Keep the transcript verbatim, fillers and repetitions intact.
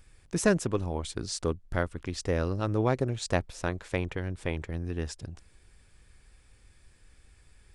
The sensible horses stood perfectly still, and the waggoner's steps sank fainter and fainter in the distance.